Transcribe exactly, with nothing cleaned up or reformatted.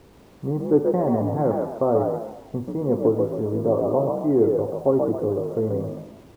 Mister Cannon helped fight in senior positions without long periods of political training.